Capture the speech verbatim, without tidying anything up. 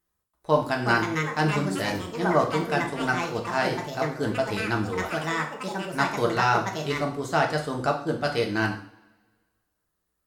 พร้อมกันนั้นท่านขุนแผนยังเว้าถึงการส่งนักโทษไทยกลับคืนประเทศนำด้วยนักโทษลาวที่กัมพูชาจะส่งกลับคืนประเทศนั้น